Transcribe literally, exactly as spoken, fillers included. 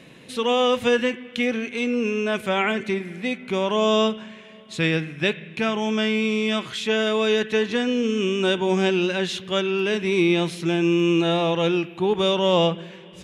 فذكر إن نفعت الذكرى سيذكر من يخشى ويتجنبها الأشقى الذي يصلى النار الكبرى